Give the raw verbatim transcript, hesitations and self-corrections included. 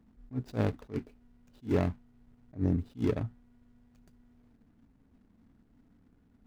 let's uh, click here and then here.